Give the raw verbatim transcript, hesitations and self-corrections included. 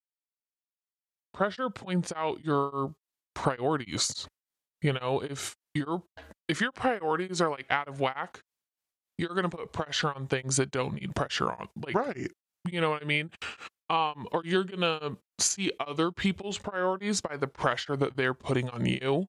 pressure points out your priorities. You know, if your if your priorities are like out of whack, you're going to put pressure on things that don't need pressure on. Like, right. You know what I mean? Um, or you're going to see other people's priorities by the pressure that they're putting on you.